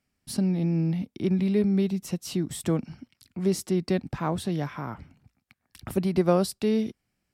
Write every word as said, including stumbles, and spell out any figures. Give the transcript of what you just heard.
sådan en, en lille meditativ stund, hvis det er den pause, jeg har. Fordi det var også det,